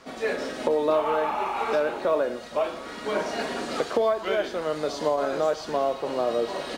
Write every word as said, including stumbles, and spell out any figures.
Paul Lovering, Derek Collins. A quiet dressing room this morning, nice smile from Lovers.